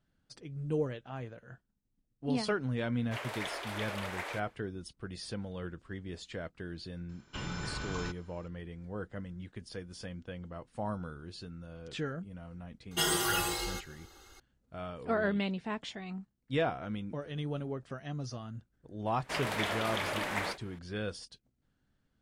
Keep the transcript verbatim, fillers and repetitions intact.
ignore it either. Well, yeah. Certainly. I mean, I think it's yet another chapter that's pretty similar to previous chapters in, in the story of automating work. I mean, you could say the same thing about farmers in the sure. you know nineteenth century, uh, or, or manufacturing. Yeah, I mean, or anyone who worked for Amazon. Lots of the jobs that used to exist